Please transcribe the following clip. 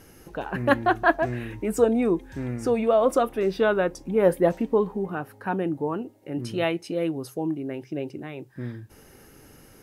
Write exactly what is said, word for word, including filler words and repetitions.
Mm, mm. It's on you. Mm. So you also have to ensure that, yes, there are people who have come and gone, and mm. T I T I was formed in nineteen ninety-nine. Mm.